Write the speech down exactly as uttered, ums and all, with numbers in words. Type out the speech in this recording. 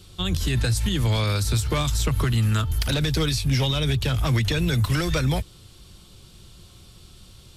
qui est à suivre ce soir sur Colline. La météo à l'issue du journal avec un, un week-end globalement